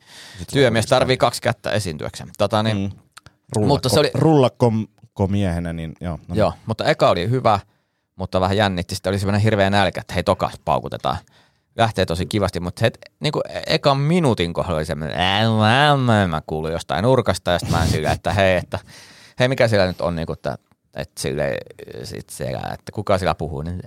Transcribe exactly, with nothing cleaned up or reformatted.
Työmies tarvii kaksi kättä esiintyäkseen. Tota, niin, mm. Rullako, mutta se oli rullakko miehenä, niin joo. No. Joo, mutta eka oli hyvä, mutta vähän jännitti. Sitten oli semmoinen hirveä nälkä, että hei toka paukutetaan. Lähtee tosi kivasti, mutta het, niin kuin ekan minuutin kohdalla oli semmoinen, ää, mä kuulin jostain nurkasta ja sitten mä en sillä, että hei, että hei mikä siellä nyt on, niin kuin, että, että sille, sit siellä, että kuka siellä puhuu, niin